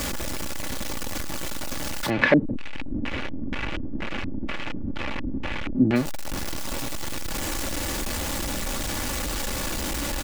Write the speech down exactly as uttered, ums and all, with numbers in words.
Concrètement. Mmh mh.